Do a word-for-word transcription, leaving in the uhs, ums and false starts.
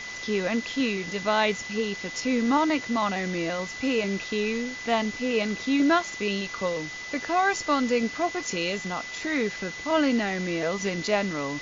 Q and Q divides P for two monic monomials P and Q, then P and Q must be equal. The corresponding property is not true for polynomials in general.